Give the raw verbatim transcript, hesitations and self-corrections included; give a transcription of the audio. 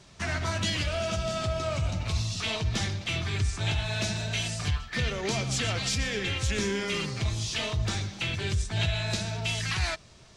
Better watch your chin, Jim.